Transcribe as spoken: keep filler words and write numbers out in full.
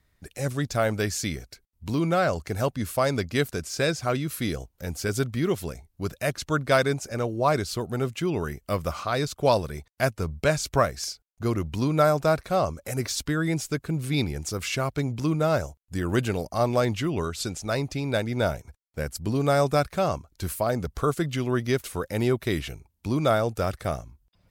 every time they see it. Blue Nile can help you find the gift that says how you feel and says it beautifully, with expert guidance and a wide assortment of jewelry of the highest quality at the best price. Go to Blue Nile dot com and experience the convenience of shopping Blue Nile, the original online jeweler since nineteen ninety-nine. That's Blue Nile dot com to find the perfect jewelry gift for any occasion. Blue Nile dot com.